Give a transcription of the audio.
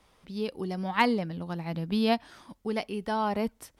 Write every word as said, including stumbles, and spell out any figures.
ولمعلم اللغة العربية ولإدارة